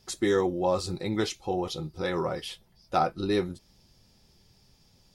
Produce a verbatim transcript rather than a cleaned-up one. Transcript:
Shakespeare was an English poet and playwright that lived